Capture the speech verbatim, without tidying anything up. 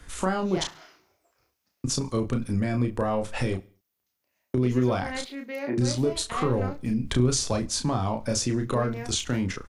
Frown which yeah. some open and manly brow of Hay really relaxed. His lips curled into a slight smile as he regarded the stranger.